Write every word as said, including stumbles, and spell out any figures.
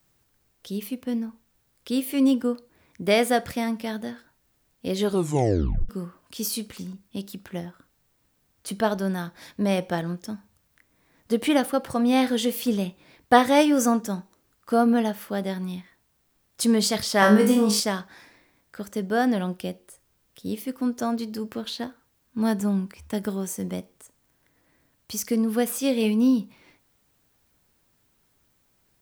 Qui fut penaud? Qui fut nigaud? Dès après un quart d'heure. Et je revends qui supplie et qui pleure. Tu pardonnas, mais pas longtemps. Depuis la fois première, je filais, pareil aux entends, comme la fois dernière. Tu me cherchas, me dénichas, courte et bonne l'enquête. Qui fut content du doux pour chat? Moi donc, ta grosse bête. Puisque nous voici réunis,